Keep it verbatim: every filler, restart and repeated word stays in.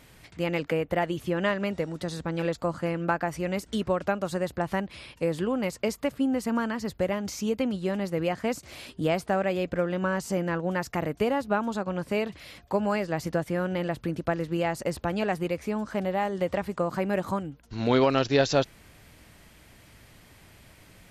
día en el que tradicionalmente muchos españoles cogen vacaciones y por tanto se desplazan, es lunes. Este fin de semana se esperan siete millones de viajes y a esta hora ya hay problemas en algunas carreteras. Vamos a conocer cómo es la situación en las principales vías españolas. Dirección General de Tráfico, Jaime Orejón. Muy buenos días a